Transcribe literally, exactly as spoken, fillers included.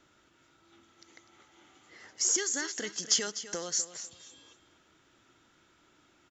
все завтра течет тост.